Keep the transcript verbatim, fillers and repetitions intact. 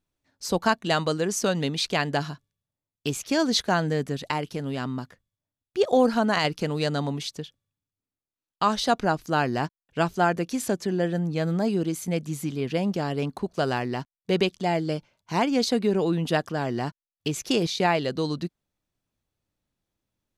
Sokak lambaları sönmemişken daha. Eski alışkanlığıdır erken uyanmak. Bir Orhan'a erken uyanamamıştır. Ahşap raflarla, raflardaki satırların yanına yöresine dizili rengarenk kuklalarla, bebeklerle, her yaşa göre oyuncaklarla, eski eşyayla dolu dükkan.